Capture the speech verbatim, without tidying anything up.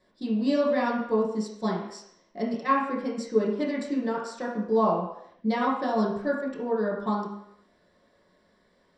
He wheeled round both his flanks, and the Africans who had hitherto not struck a blow now fell in perfect order upon